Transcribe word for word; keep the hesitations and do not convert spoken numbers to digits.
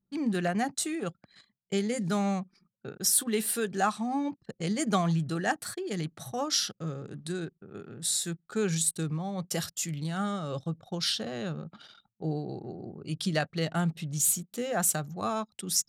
de la nature. Elle est dans, heu, Sous les feux de la rampe, elle est dans l'idolâtrie, elle est proche, heu, de, heu, ce que justement Tertullien, heu, reprochait, heu, au et qu'il appelait impudicité, à savoir tout ce